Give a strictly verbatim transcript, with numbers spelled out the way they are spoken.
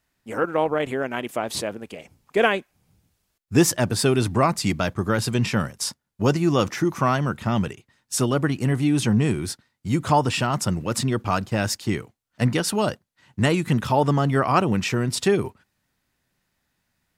You heard it all right here on ninety-five point seven The Game. Good night. This episode is brought to you by Progressive Insurance. Whether you love true crime or comedy, celebrity interviews or news, you call the shots on what's in your podcast queue. And guess what? Now you can call them on your auto insurance too.